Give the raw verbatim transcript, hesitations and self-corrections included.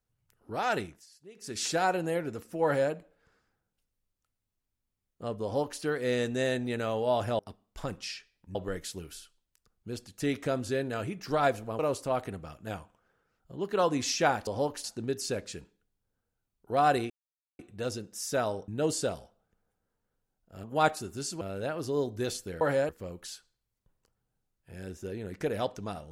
Roddy sneaks a shot in there to the forehead of the Hulkster, and then, you know, all hell, a punch breaks loose. Mister T comes in. Now, he drives what I was talking about. Now, look at all these shots. The Hulk's the midsection. Roddy doesn't sell, no sell. Uh, watch this. This is uh, that was a little diss there. Forehead, folks. As uh, you know, he could have helped him out